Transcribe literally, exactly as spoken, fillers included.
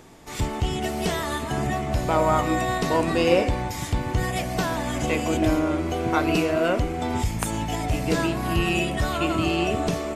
bawang bombay saya guna halia, tiga biji cili,